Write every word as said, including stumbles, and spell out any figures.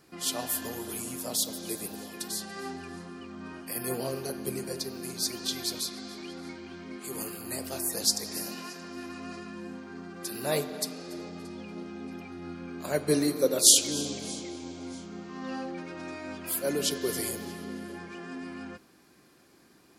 shall flow rivers of living waters. Anyone that believeth in me, said Jesus, he will never thirst again. Tonight, I believe that as you fellowship with him,